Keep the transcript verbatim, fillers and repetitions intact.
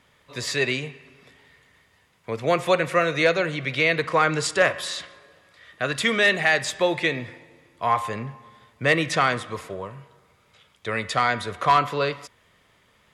the city. With one foot in front of the other, he began to climb the steps. Now the two men had spoken often, many times before, during times of conflict,